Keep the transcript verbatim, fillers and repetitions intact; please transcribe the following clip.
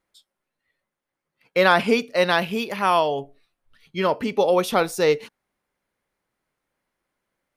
And I hate and I hate how, you know, people always try to say